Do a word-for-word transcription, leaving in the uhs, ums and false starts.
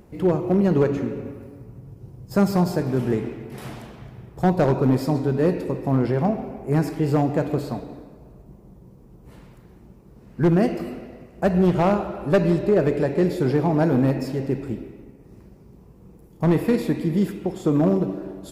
Et toi, combien dois-tu? cinq cents sacs de blé. Prends ta reconnaissance de dette, reprend le gérant, et inscris-en quatre cents. Le maître admira l'habileté avec laquelle ce gérant malhonnête s'y était pris. En effet, ceux qui vivent pour ce monde